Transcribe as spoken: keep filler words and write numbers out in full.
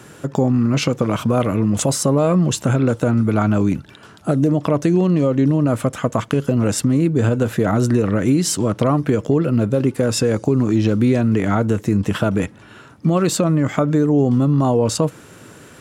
لكم نشرة الأخبار المفصلة مستهلة بالعناوين. الديمقراطيون يعلنون فتح تحقيق رسمي بهدف عزل الرئيس، وترامب يقول أن ذلك سيكون إيجابيا لإعادة انتخابه. موريسون يحذر مما وصف